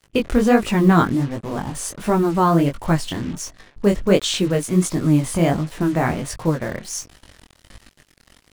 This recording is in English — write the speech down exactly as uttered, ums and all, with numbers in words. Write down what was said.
It preserved her not, nevertheless, from a volley of questions, with which she was instantly assailed from various quarters.